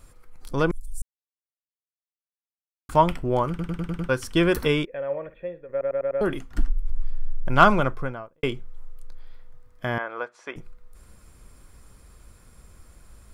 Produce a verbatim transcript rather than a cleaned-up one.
let me func one. Let's give it a, and I want to change the value to thirty. And now I'm going to print out a. And let's see.